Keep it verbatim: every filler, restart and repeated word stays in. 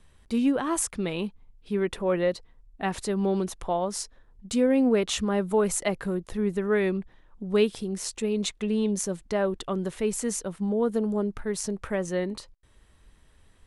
"Do you ask me?" he retorted, after a moment's pause, during which my voice echoed through the room, waking strange gleams of doubt on the faces of more than one person present.